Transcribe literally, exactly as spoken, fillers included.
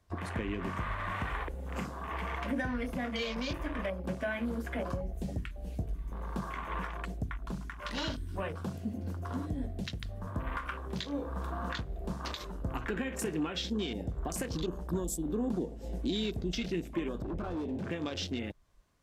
Пускай едут. Когда мы с Андреем вместе куда-нибудь, то они ускоряются. Ой. А какая, кстати, мощнее? Поставьте друг к носу к другу и включите вперед. И проверим, какая мощнее.